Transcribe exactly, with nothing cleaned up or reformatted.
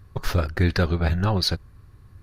Opfer gilt darüber hinaus